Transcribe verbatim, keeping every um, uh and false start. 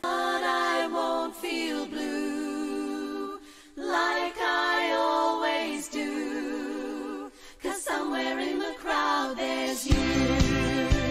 I won't feel blue like I always do, 'cause somewhere in the crowd there's you.